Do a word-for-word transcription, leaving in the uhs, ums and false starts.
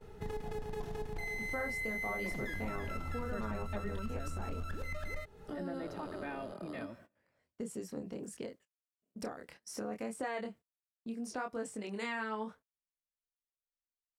First, their bodies were found a quarter mile from their campsite. And then they talk about, you know. This is when things get dark. So like I said, you can stop listening now.